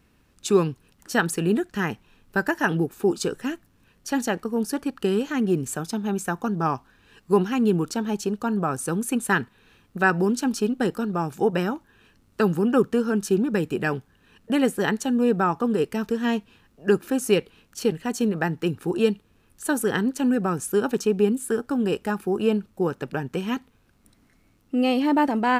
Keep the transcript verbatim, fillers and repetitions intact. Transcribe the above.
chuồng, trạm xử lý nước thải và các hạng mục phụ trợ khác. Trang trại có công suất thiết kế hai nghìn sáu trăm hai mươi sáu con bò, gồm hai nghìn một trăm hai mươi chín con bò giống sinh sản và bốn trăm chín mươi bảy con bò vỗ béo. Tổng vốn đầu tư hơn chín mươi bảy tỷ đồng. Đây là dự án chăn nuôi bò công nghệ cao thứ hai được phê duyệt, triển khai trên địa bàn tỉnh Phú Yên, sau dự án chăn nuôi bò sữa và chế biến sữa công nghệ cao Phú Yên của tập đoàn tê hát. Ngày hai mươi ba tháng ba,